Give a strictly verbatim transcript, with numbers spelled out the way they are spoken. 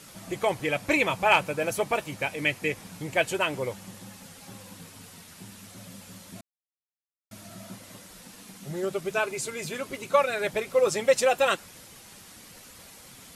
che compie la prima parata della sua partita e mette in calcio d'angolo. Un minuto più tardi sugli sviluppi di corner è pericolosa invece l'Atalanta.